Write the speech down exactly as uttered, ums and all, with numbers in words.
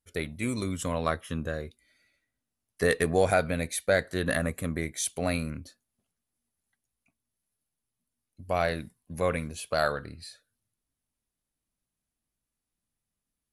if they do lose on election day, that it will have been expected and it can be explained by voting disparities.